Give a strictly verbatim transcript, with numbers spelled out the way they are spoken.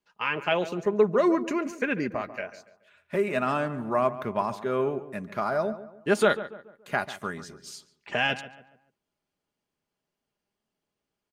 I'm Kyle Olson from the Road to Infinity podcast. Hey, and I'm Rob Cavasco, and Kyle. Yes, sir. Catchphrases. Catch.